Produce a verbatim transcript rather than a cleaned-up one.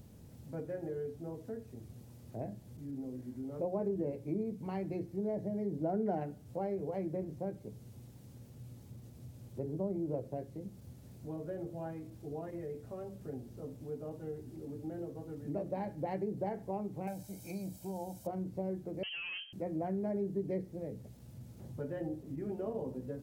But then there is no searching. Huh? You know, you do not. So what is it? If my destination is London, why why there is searching? There is no use of searching. Well, then why why a conference of, with other with men of other religions? No, that that is that conference is to consult together that London is the destination. But then you know the